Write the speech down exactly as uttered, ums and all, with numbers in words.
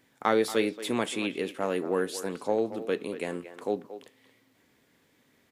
Obviously, too much heat is probably worse than cold, but again, cold